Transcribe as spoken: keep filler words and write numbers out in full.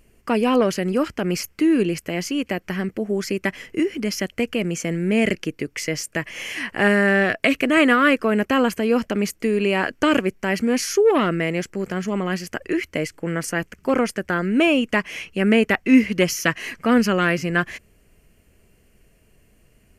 Jukka Jalosen johtamistyylistä ja siitä, että hän puhuu siitä yhdessä tekemisen merkityksestä. Öö, ehkä näinä aikoina tällaista johtamistyyliä tarvittaisiin myös Suomeen, jos puhutaan suomalaisesta yhteiskunnassa, että korostetaan meitä ja meitä yhdessä kansalaisina.